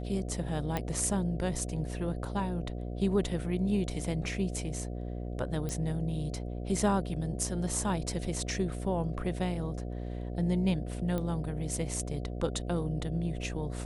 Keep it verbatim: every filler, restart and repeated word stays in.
appeared to her like the sun bursting through a cloud, he would have renewed his entreaties, but there was no need. His arguments and the sight of his true form prevailed, and the nymph no longer resisted, but owned a mutual